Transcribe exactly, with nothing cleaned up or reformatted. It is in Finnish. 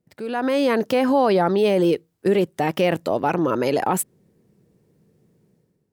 Kyllä meidän keho ja mieli yrittää kertoa varmaan meille asioita.